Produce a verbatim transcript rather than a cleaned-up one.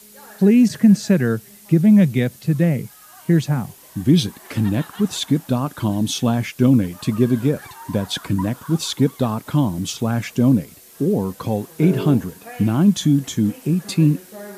Please consider giving a gift today. Here's how. Visit connectwithskip.com slash donate to give a gift. That's connectwithskip.com slash donate. Or call eight hundred, nine two two, one eight